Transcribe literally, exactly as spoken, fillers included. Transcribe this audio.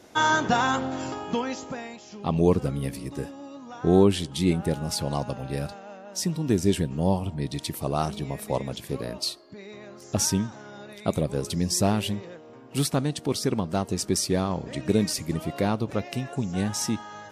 Amor da minha vida, hoje, Dia Internacional da Mulher, sinto um desejo enorme de te falar de uma forma diferente. Assim, através de mensagem, justamente por ser uma data especial, de grande significado para quem conhece